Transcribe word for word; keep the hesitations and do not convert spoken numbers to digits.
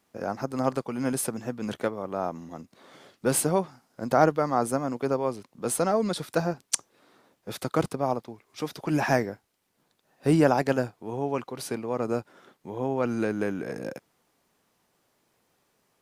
يعني لحد النهارده كلنا لسه بنحب نركبها والله يا عم مهند. بس اهو، انت عارف بقى مع الزمن وكده باظت. بس انا اول ما شفتها افتكرت بقى على طول وشفت كل حاجة. هي العجلة وهو الكرسي اللي ورا ده وهو ال ال ال